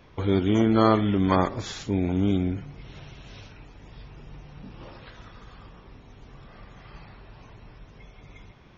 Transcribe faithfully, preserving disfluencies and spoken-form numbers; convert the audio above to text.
الطاهرين المعصومين